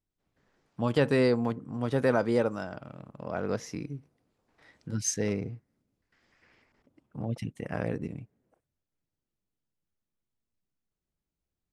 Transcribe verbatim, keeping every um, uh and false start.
Móchate, mo- móchate la pierna o algo así. No sé. Móchate, a ver, dime.